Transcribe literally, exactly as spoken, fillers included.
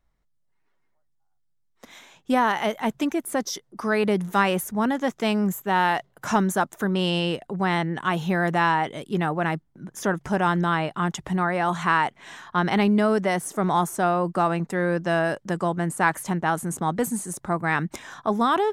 Yeah, I, I think it's such great advice. One of the things that comes up for me when I hear that, you know, when I sort of put on my entrepreneurial hat, um, and I know this from also going through the the Goldman Sachs ten thousand Small Businesses program, a lot of